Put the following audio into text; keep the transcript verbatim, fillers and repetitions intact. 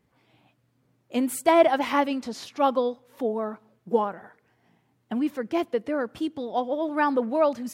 instead of having to struggle for water. And we forget that there are people all around the world who